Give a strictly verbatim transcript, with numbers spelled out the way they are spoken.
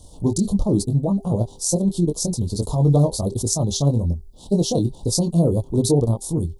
will decompose in one hour seven cubic centimetres of carbon dioxide if the sun is shining on them. In the shade, the same area will absorb about three.